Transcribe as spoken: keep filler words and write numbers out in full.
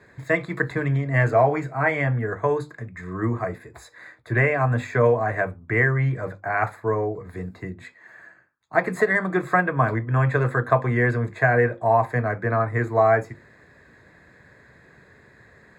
Thank you for tuning in. As always, I am your host, Drew Heifetz. Today on the show, I have Barry of Afro Vintage. I consider him a good friend of mine. We've known each other for a couple years and we've chatted often. I've been on his lives.